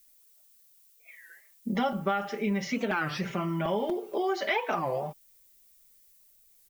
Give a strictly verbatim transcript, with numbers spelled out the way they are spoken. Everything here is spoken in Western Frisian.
Dat bart yn de sitewaasje fan no oars ek al.